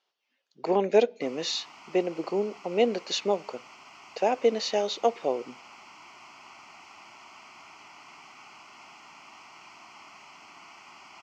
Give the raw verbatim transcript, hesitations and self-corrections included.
Guon wurknimmers binne begûn om minder te smoken, twa binne sels opholden.